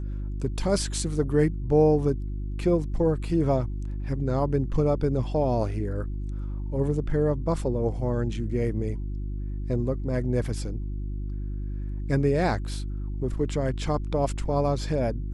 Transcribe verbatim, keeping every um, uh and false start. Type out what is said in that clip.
The tusks of the great bull that killed poor Kiva have now been put up in the hall here, over the pair of buffalo horns you gave me, and look magnificent. And the axe with which I chopped off Twala's head